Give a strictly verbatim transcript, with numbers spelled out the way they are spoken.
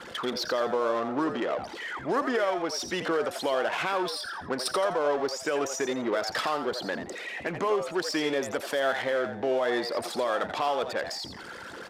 between Scarborough and Rubio. Rubio was Speaker of the Florida House when Scarborough was still a sitting U S congressman, and both were seen as the fair-haired boys of Florida politics.